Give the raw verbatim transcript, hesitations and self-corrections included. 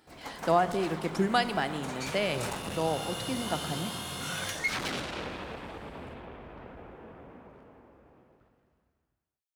너한테 이렇게 불만이 많이 있는데 너 어떻게 생각하니?